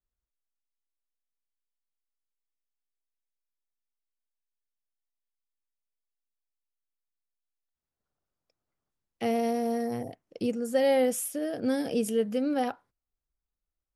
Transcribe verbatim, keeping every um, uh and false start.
Ee, Yıldızlar Arası'nı izledim ve